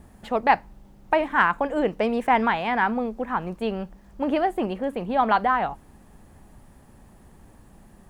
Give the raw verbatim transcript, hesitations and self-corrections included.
ชดแบบไปหาคนอื่นไปมีแฟนใหม่อะนะมึงกูถามจริงๆมึงคิดว่าสิ่งนี้คือสิ่งที่ยอมรับได้หรอ